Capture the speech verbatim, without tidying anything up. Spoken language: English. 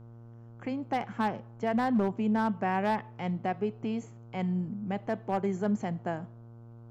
CleanTech Heights, Jalan Novena Barat and Diabetes and Metabolism Centre.